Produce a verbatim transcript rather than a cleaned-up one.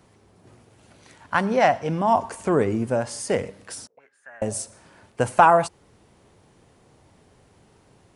And yet, in Mark three, verse six, it says, the Pharisees